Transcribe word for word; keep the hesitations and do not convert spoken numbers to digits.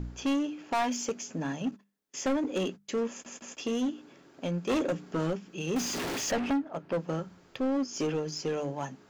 T five six nine seven eight two T and date of birth is second October two thousand one.